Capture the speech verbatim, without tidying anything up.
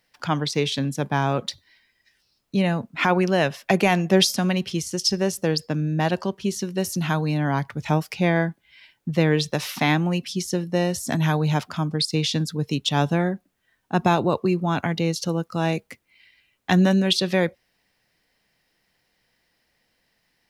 conversations about, you know, how we live. Again, there's so many pieces to this. There's the medical piece of this and how we interact with healthcare. There's the family piece of this and how we have conversations with each other about what we want our days to look like. And then there's a very